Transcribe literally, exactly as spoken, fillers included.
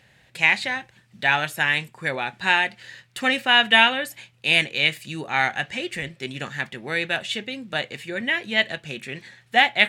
Cash App, dollar sign Queerwalk Pod, twenty-five dollars. And if you are a patron, then you don't have to worry about shipping. But if you're not yet a patron, that